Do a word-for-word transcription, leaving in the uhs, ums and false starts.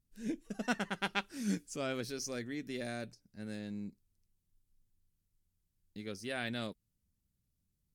So I was just like, read the ad, and then he goes, yeah, I know.